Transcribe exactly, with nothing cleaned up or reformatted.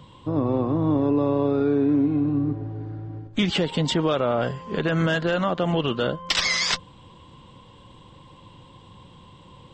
İlk əkinçi var ay. Edənmədən adam odur da.